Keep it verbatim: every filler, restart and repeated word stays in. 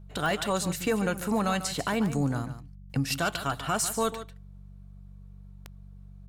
dreitausendvierhundertfünfundneunzig Einwohner. Im Stadtrat Haßfurt